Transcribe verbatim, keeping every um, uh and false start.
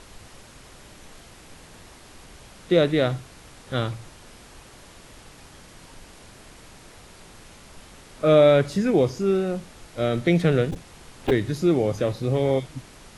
对啊，对啊，啊，呃，其实我是呃槟城人，对，就是我小时候。